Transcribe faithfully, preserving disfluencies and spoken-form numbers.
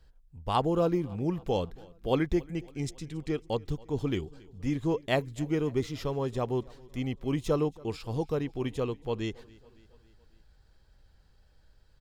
বাবর আলীর মূল পদ পলিটেকনিক ইনস্টিটিউটের অধ্যক্ষ হলেও দীর্ঘ এক যুগেরও বেশি সময় যাবৎ তিনি পরিচালক ও সহকারী পরিচালক পদে